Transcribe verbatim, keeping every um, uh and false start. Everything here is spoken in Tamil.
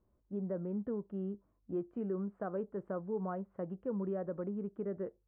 இந்த மின்தூக்கி எச்சிலும் சவைத்த சவ்வுமாய் சகிக்க முடியாதபடி இருக்கிறது.